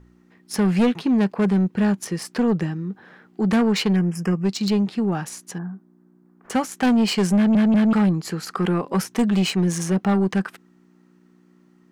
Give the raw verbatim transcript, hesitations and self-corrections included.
co wielkim nakładem pracy, z trudem udało się nam zdobyć dzięki łasce. Co stanie się z nami na końcu, skoro ostygliśmy z zapału tak